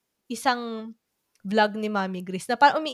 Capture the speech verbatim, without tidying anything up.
isang vlog ni Mommy Grace na parang umi